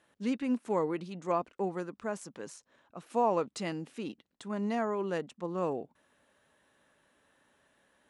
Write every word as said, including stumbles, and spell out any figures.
Leaping forward, he dropped over the precipice, a fall of ten feet, to a narrow ledge below.